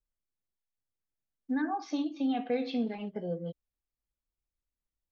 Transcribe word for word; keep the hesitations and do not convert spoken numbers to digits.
Não, sim, sim, é pertinho da empresa.